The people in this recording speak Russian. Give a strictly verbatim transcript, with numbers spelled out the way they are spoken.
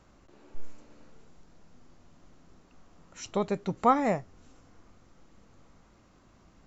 что ты тупая